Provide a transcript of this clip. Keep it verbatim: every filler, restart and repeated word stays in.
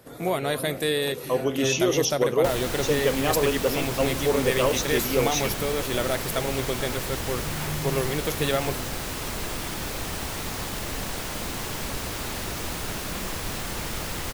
Bueno, hay gente que también está preparada. Yo creo que en este equipo somos un equipo de veintitrés, sumamos todos y la verdad es que estamos muy contentos pues, por, por los minutos que llevamos.